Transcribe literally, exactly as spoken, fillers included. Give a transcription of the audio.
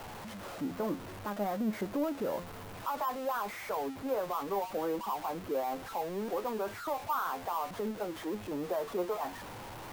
启动，大概要历时多久？澳大利亚首届网络红人狂欢节从活动的策划到真正执行的阶段，